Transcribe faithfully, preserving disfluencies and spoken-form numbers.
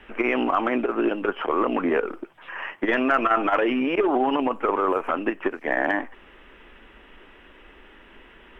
அமைந்தது என்று சொல்ல முடியாது. ஏன்னா நான் நிறைய ஊனமற்றவர்களை சந்திச்சிருக்கேன்.